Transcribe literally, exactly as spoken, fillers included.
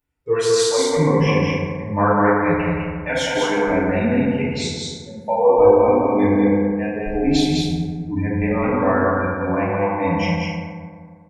There was a slight commotion, and Margaret entered, escorted by many cases, and followed by one of the women and the policeman who had been on guard at the Langley mansion.